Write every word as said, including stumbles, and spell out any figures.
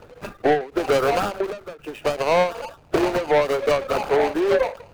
عهده داره. معمولا در کشورها بین واردات و تولید